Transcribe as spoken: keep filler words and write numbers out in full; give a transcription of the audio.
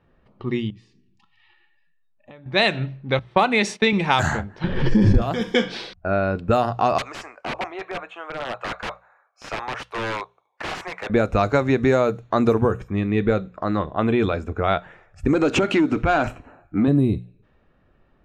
Please. And then the funniest thing happened. Da, e, da, a, a mislim, album je bio većinu vremena takav, samo što kasnije kad je bio takav je bio underworked, nije, nije bio no, unrealized do kraja. S time da čak i u The Path meni